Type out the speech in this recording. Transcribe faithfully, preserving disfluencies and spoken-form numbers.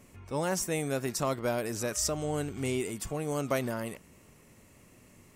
The last thing that they talk about is that someone made a twenty-one by nine